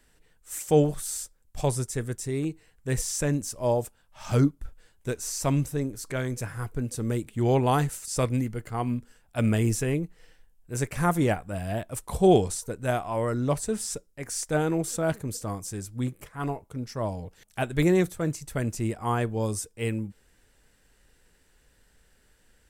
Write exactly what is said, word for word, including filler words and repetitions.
false positivity, this sense of hope that something's going to happen to make your life suddenly become amazing. There's a caveat there, of course, that there are a lot of external circumstances we cannot control. At the beginning of twenty twenty, I was in